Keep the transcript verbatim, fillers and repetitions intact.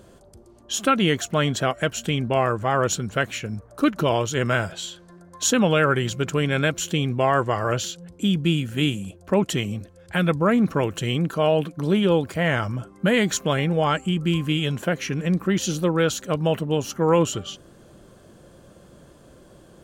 Study explains how Epstein-Barr virus infection could cause M S. Similarities between an Epstein-Barr virus, E B V, protein and a brain protein called glial C A M may explain why E B V infection increases the risk of multiple sclerosis.